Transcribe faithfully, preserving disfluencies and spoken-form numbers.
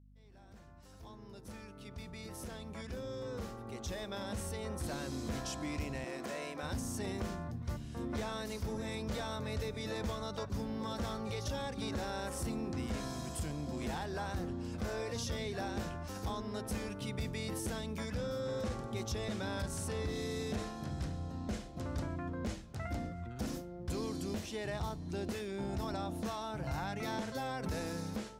Anlatır ki bir bilsen gülüp geçemezsin, sen hiçbirine değmezsin. Yani bu hengamede bile bana dokunmadan geçer gidersin diyeyim. Bütün bu yerler öyle şeyler anlatır ki bir bilsen gülüp geçemezsin. Durduk yere atladığın o laflar her yerlerde